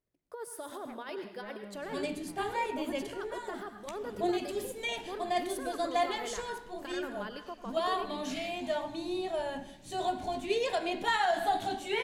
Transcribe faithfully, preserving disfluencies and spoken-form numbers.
On est tous pareils, des êtres humains. On est tous nés, on a tous besoin de la même chose pour vivre. Boire, manger, dormir, euh, se reproduire, mais pas euh, s'entretuer.